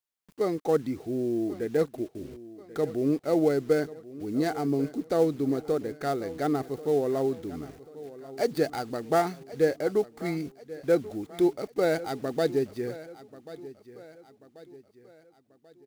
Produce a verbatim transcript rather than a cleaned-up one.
ƒe ŋkɔ ɖi hoo ɖeɖe ko o, ke boŋ ewɔe be wònye ame ŋkutawo dometɔ ɖeka le Ghana fefewɔlawo dome. Edze agbagba ɖe eɖokui ɖe go to eƒe agbagbadzedze.